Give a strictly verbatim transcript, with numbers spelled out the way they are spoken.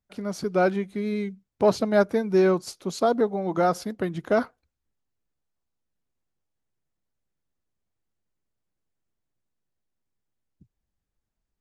aqui na cidade que possa me atender. Tu sabe algum lugar assim para indicar?